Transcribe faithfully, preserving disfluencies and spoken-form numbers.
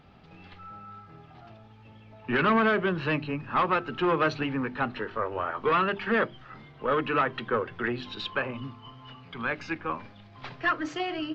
You know what I've been thinking? How about the two of us leaving the country for a while? Go on a trip. Where would you like to go? To Greece, to Spain, to Mexico? Count Mercedes.